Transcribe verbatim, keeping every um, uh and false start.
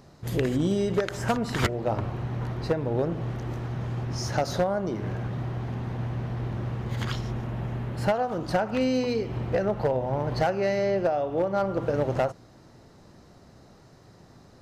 이백삼십오 강 제목은 사소한 일. 사람은 자기 빼놓고 자기가 원하는 거 빼놓고 다